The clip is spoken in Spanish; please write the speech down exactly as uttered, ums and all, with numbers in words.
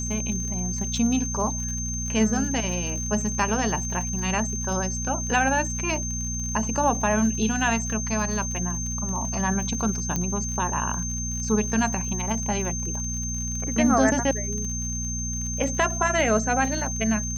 en, en Xochimilco, que es donde pues está lo de las trajineras y todo esto. La verdad es que así como para un, ir una vez creo que vale la pena, así como en la noche con tus amigos para subirte a una trajinera, está divertido. Sí, tengo Entonces ganas de ir. Está padre, o sea, vale la pena.